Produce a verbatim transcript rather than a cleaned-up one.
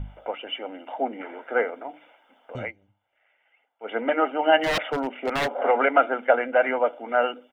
posesión en junio, yo creo, ¿no? Por ahí. Pues en menos de un año ha solucionado problemas del calendario vacunal